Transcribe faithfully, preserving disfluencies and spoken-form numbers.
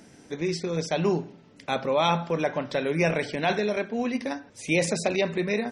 servicios de salud aprobadas por la Contraloría Regional de la República, si esa salía en primera,